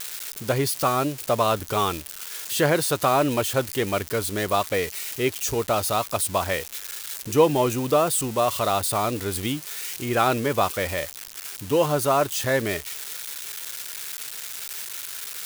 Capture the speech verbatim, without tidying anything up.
دہستان Tabadkan شہرستان مشہد کے مرکز میں واقع ایک چھوٹا سا قصبہ ہے جو موجودہ صوبہ خراسان رضوی، ایران میں واقع ہے۔ دو ہزار چھ میں